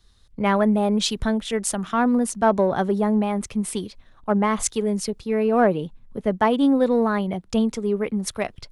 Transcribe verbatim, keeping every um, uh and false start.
Now and then she punctured some harmless bubble of a young man's conceit or masculine superiority with a biting little line of daintily written script,